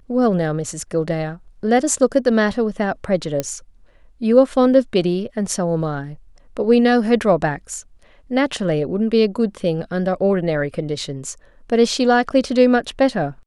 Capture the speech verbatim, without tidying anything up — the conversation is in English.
"Well now, Missus Gildea, let us look at the matter without prejudice. You are fond of Biddy, and so am I, but we know her drawbacks. Naturally, it wouldn't be a good thing under ordinary conditions, but is she likely to do much better?"